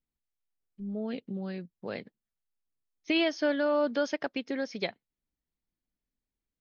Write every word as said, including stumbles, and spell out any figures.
Muy, muy bueno. Sí, es solo doce capítulos y ya.